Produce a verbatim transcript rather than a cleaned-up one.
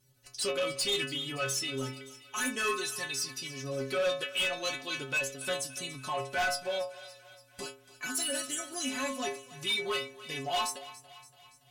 took O T to beat U S C. Like, I know this Tennessee team is really good. They're analytically the best defensive team in college basketball. But outside of that, they don't really have, like, the win. They lost